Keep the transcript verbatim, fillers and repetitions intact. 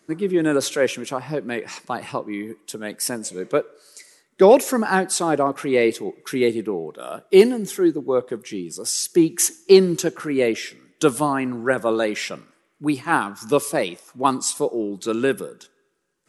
I'll give you an illustration which I hope may, might help you to make sense of it. But God from outside our creator, created order, in and through the work of Jesus, speaks into creation, divine revelation. We have the faith once for all delivered.